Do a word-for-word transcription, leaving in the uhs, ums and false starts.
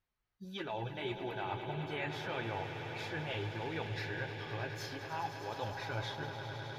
一楼内部的空间设有室内游泳池和其他活动设施。